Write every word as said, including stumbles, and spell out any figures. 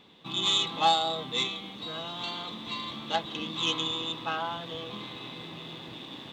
I palmy sám, taky jiný pány.